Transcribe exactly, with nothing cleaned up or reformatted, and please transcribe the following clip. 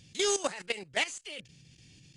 You have been bested!